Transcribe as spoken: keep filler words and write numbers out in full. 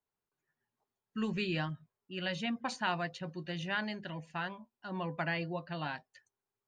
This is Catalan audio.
Plovia, i la gent passava xapotejant entre el fang amb el paraigua calat.